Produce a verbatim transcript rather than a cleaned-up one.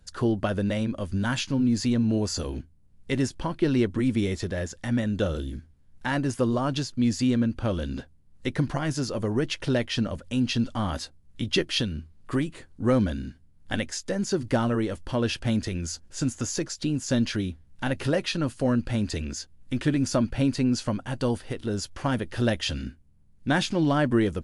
It's called by the name of National Museum Warsaw. It is popularly abbreviated as M N W and is the largest museum in Poland. It comprises of a rich collection of ancient art, Egyptian, Greek, Roman, an extensive gallery of Polish paintings since the sixteenth century, and a collection of foreign paintings, including some paintings from Adolf Hitler's private collection. National Library of the